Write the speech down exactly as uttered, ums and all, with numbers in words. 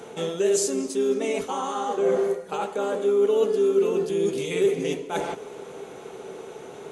Listen to me holler, cock-a-doodle-doodle-doo, give me back